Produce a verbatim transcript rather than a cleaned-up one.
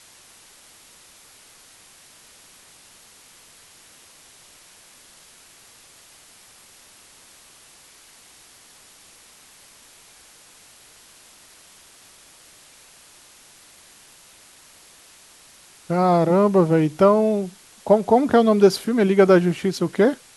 Caramba, velho. Então, como, como que é o nome desse filme? É Liga da Justiça o quê?